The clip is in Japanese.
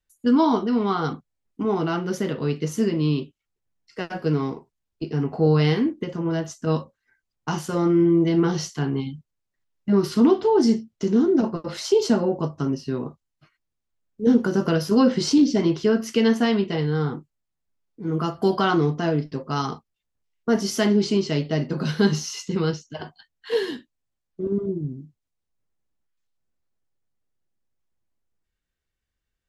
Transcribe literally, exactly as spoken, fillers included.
でも、でもまあ、もうランドセル置いてすぐに近くの、いあの公園で友達と遊んでましたね。でもその当時ってなんだか不審者が多かったんですよ。なんかだからすごい不審者に気をつけなさいみたいな、あの学校からのお便りとか、まあ実際に不審者いたりとかしてました。うん。